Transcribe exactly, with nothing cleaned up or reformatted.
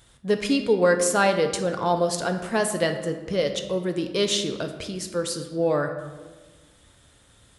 The people were excited to an almost unprecedented pitch over the issue of peace versus war.